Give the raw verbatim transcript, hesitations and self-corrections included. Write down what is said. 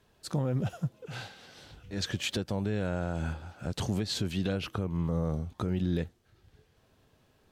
quand même. Est-ce que tu t'attendais à, à trouver ce village comme, euh, comme il l'est ?